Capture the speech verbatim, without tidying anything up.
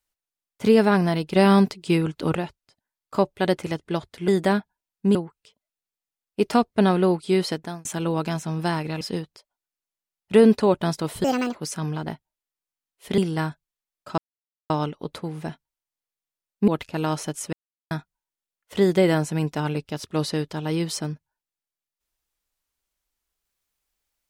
Tre vagnar i grönt, gult och rött, kopplade till ett blått lida, lok. I toppen av lokljuset dansar lågan som vägrades ut. Runt tårtan står fyra människor samlade. Frilla, Karl och Tove. Mårdkalasets vänner. Frida är den som inte har lyckats blåsa ut alla ljusen.